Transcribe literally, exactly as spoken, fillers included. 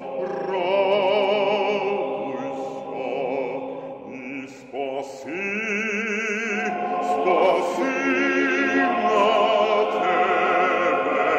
Спаси, спаси на тебе.